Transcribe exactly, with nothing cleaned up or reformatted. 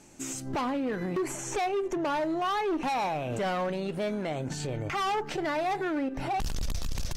Inspiring. You saved my life. Hey, don't even mention it. How can I ever repay?